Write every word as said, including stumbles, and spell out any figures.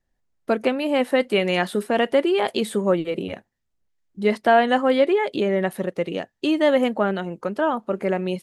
Porque mi jefe tiene a su ferretería y su joyería. Yo estaba en la joyería y él en la ferretería. Y de vez en cuando nos encontramos porque la, mis-